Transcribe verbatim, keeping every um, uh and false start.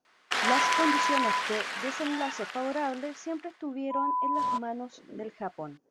Las condiciones de desenlace favorable siempre estuvieron en las manos del Japón.